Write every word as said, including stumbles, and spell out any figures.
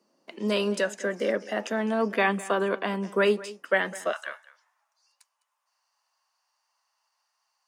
named after their paternal grandfather and great-grandfather.